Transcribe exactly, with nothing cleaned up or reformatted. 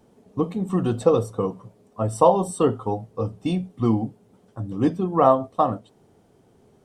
Looking through the telescope, I saw a circle of deep blue and a little round planet.